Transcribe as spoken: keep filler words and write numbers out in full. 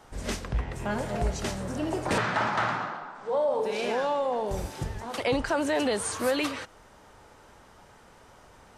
Huh? Whoa. Damn. Whoa. And it comes in this really